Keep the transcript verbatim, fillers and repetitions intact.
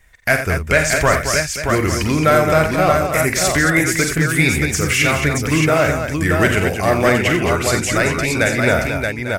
At the best price, go to Blue Nile dot com and experience the convenience of shopping Blue Nile, the original online jeweler since nineteen ninety-nine.